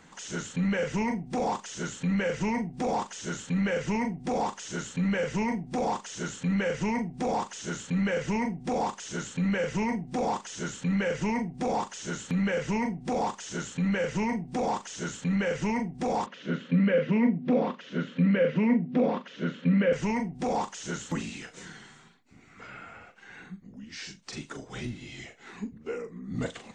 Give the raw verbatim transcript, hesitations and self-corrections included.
boxes, metal boxes, metal boxes, metal boxes, metal boxes, metal boxes, metal boxes, metal boxes, metal boxes, metal boxes, metal boxes, metal boxes, metal boxes, metal boxes, metal boxes. We, we should take away their metal